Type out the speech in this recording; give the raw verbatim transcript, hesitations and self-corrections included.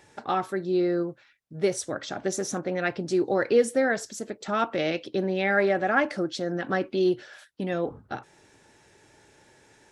offer you this workshop. This is something that I can do. Or is there a specific topic in the area that I coach in that might be, you know, uh,